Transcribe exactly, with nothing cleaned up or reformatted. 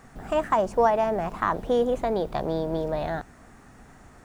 ให้ใครช่วยได้ไหมถามพี่ที่สนิทแต่มีมีไหมอ่ะ